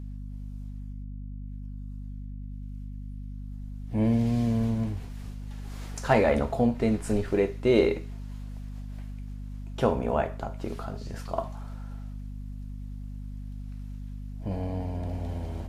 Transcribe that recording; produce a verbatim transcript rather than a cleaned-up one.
うーん海外のコンテンツに触れて興味湧いたっていう感じですか。うーん